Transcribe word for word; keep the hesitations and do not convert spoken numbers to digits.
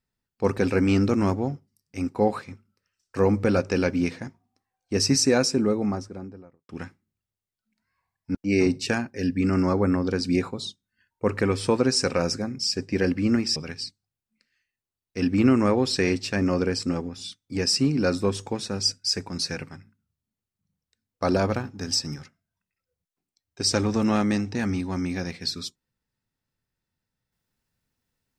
porque el remiendo nuevo encoge, rompe la tela vieja, y así se hace luego más grande la rotura. Nadie echa el vino nuevo en odres viejos, porque los odres se rasgan, se tira el vino y se odres. El vino nuevo se echa en odres nuevos, y así las dos cosas se conservan. Palabra del Señor. Te saludo nuevamente, amigo, amiga de Jesús.